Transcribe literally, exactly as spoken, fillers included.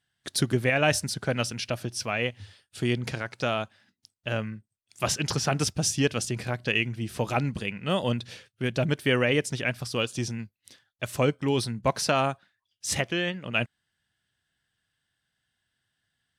zu gewährleisten zu können, dass in Staffel zwei für jeden Charakter ähm, was Interessantes passiert, was den Charakter irgendwie voranbringt, ne? Und wir, damit wir Rey jetzt nicht einfach so als diesen erfolglosen Boxer setteln und einfach